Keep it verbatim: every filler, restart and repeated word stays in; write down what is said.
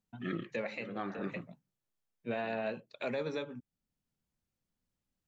مم. بتبقى حلوة، نعم. بتبقى حلوة. لا، قريبة زي